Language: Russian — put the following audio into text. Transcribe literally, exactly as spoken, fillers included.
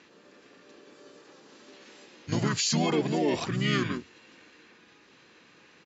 Но вы все равно охренели.